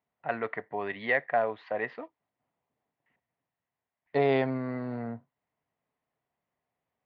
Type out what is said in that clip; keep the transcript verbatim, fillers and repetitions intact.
a lo que podría causar eso? Em,